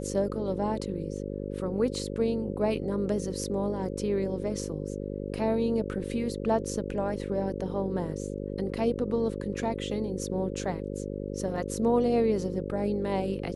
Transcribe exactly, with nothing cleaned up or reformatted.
vast circle of arteries, from which spring great numbers of small arterial vessels, carrying a profuse blood supply throughout the whole mass, and capable of contraction in small tracts, so that small areas of the brain may, at